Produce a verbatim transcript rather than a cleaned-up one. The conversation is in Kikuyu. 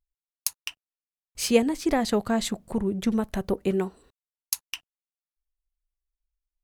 Ciana ciracoka cukuru Jumatatũ ĩno.